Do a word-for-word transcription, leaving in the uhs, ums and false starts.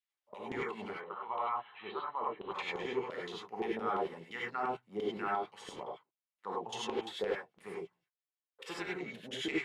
Výrobní je taková, že za vaše výroba je zodpovědná jen jedna jediná osoba. Tou osobou jste vy. Chcete být úspěšný